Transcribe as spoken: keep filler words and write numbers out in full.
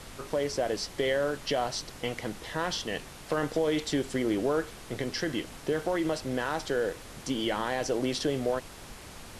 workplace that is fair, just, and compassionate for employees to freely work and contribute. Therefore, you must master D E I as it leads to a more